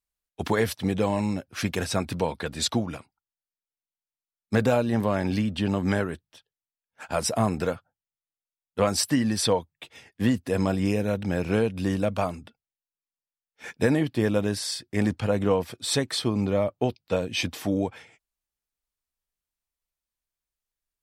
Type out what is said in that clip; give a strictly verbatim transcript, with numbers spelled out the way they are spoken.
och på eftermiddagen skickades han tillbaka till skolan. Medaljen var en Legion of Merit, hans andra. Det var en stilig sak, vitemaljerad med röd-lila band. Den utdelades enligt paragraf sexhundraåtta tjugotvå